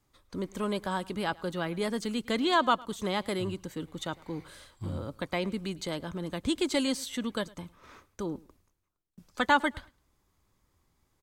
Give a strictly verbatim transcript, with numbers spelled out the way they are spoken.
तो मित्रों ने कहा कि भाई आपका जो आइडिया था चलिए करिए, अब आप कुछ नया करेंगी तो फिर कुछ आपको आपका टाइम भी बीत जाएगा। मैंने कहा ठीक है चलिए शुरू करते हैं। तो फटाफट